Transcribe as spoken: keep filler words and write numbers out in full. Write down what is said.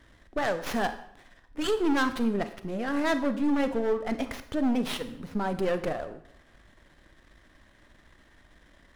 Well, sir, the evening after you left me, I had what you may call an explanation with my dear girl.